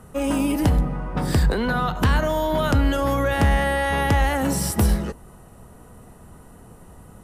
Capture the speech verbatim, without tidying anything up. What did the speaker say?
No, I don't want no rest.